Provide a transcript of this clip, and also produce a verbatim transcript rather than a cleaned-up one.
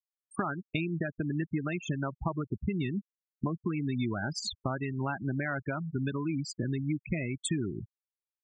front aimed at the manipulation of public opinion, mostly in the U S, but in Latin America, the Middle East, and the U K too.